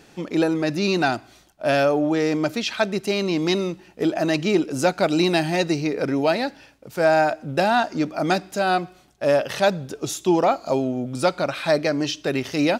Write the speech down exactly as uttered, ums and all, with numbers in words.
إلى المدينة، وما فيش حد تاني من الأناجيل ذكر لنا هذه الرواية، فده يبقى متى خد أسطورة أو ذكر حاجة مش تاريخية